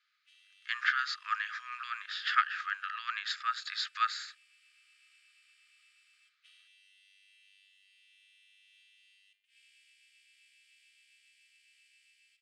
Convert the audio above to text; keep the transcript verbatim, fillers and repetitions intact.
Interest on a home loan is charged when the loan is first disbursed.